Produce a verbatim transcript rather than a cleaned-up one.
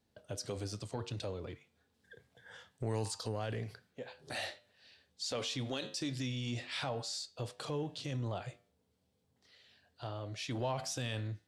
Let's go visit the fortune teller lady. Worlds colliding. Yeah. So she went to the house of Ko Kim Lai. Um, she walks in